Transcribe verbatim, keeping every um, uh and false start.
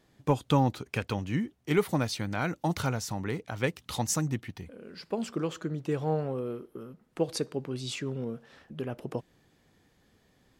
portante qu'attendue, et le Front National entre à l'Assemblée avec trente-cinq députés. Euh, je pense que lorsque Mitterrand euh, porte cette proposition euh, de la proportionnelle,